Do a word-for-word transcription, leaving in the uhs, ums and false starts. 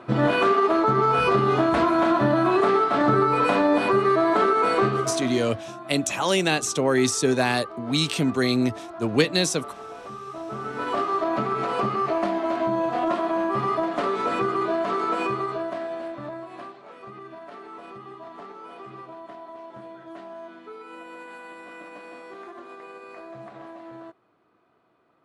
Studio and telling that story so that we can bring the witness of